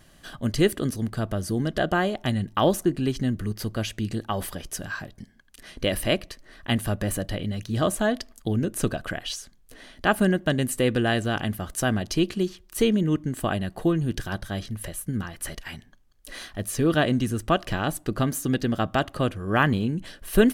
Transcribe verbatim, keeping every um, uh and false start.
und hilft unserem Körper somit dabei, einen ausgeglichenen Blutzuckerspiegel aufrechtzuerhalten. Der Effekt? Ein verbesserter Energiehaushalt ohne Zuckercrashs. Dafür nimmt man den Stabilizer einfach zweimal täglich, zehn Minuten vor einer kohlenhydratreichen festen Mahlzeit ein. Als Hörerin dieses Podcasts bekommst du mit dem Rabattcode RUNNING fünf